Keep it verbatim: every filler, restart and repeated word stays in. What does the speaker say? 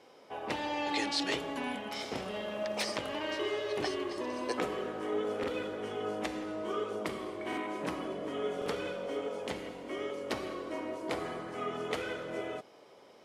against me.